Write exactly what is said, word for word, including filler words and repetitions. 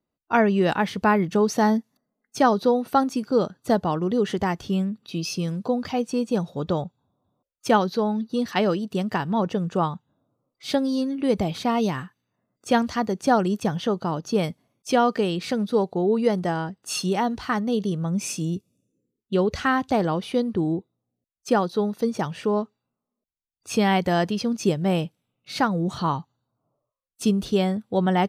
二月二十八日周三，教宗方济各在保禄六世大厅举行公开接见活动。教宗因还有一点感冒症状，声音略带沙哑，将他的教理讲授稿件交给圣座国务院的齐安帕内利蒙席，由他代劳宣读。教宗分享说：亲爱的弟兄姐妹，上午好。今天我们来